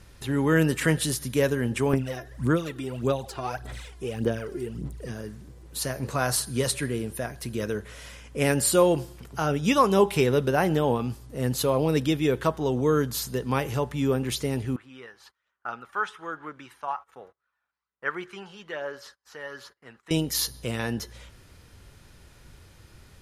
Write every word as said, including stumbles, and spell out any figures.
Through we're in the trenches together, enjoying that, really being well taught, and uh, in, uh, sat in class yesterday, in fact, together. And so uh, you don't know Caleb, but I know him, and so I want to give you a couple of words that might help you understand who he is. Um, the first word would be thoughtful. Everything he does, says, and thinks, and